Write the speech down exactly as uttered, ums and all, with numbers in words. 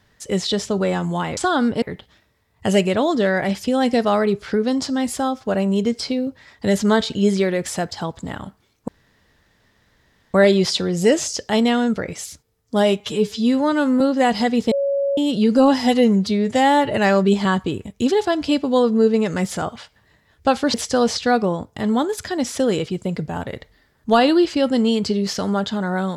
It's just the way I'm wired. Some, as I get older, I feel like I've already proven to myself what I needed to, and it's much easier to accept help now. Where I used to resist, I now embrace. Like, if you want to move that heavy thing, you go ahead and do that, and I will be happy, even if I'm capable of moving it myself. But first, it's still a struggle, and one that's kind of silly if you think about it. Why do we feel the need to do so much on our own?